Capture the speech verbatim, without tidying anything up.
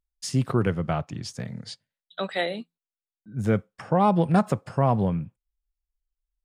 secretive about these things. Okay. The problem, not the problem,